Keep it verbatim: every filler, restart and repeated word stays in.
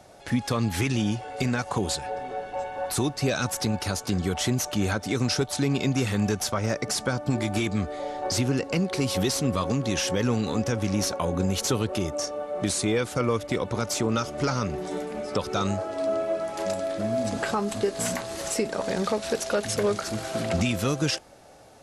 Python Willi in Narkose. Zootierärztin Kerstin Juczynski hat ihren Schützling in die Hände zweier Experten gegeben. Sie will endlich wissen, warum die Schwellung unter Willis Auge nicht zurückgeht. Bisher verläuft die Operation nach Plan. Doch dann... Krampft jetzt, zieht auch ihren Kopf jetzt gerade zurück. Die Würgeschwellung